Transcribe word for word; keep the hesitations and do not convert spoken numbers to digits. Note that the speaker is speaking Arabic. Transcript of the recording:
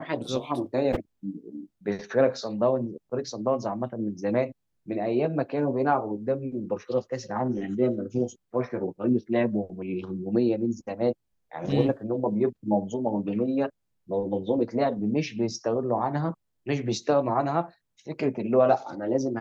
واحد بصراحه بالظبط. متابع بفرق صن داونز، فريق صن داونز عامه من زمان، من ايام ما كانوا بيلعبوا قدام برشلونه في كاس العالم للانديه من ألفين وستاشر، وطريقه لعبهم الهجوميه من زمان. يعني بقول امم. لك ان هم بيبقوا منظومه هجوميه، منظومه لعب مش بيستغلوا عنها، مش بيستغنوا عنها. فكره اللي هو لا انا لازم